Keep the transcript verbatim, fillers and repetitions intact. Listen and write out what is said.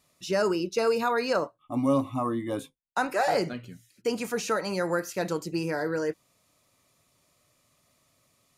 Joey. Joey, how are you? I'm well. How are you guys? I'm good. Thank you. Thank you for shortening your work schedule to be here. I really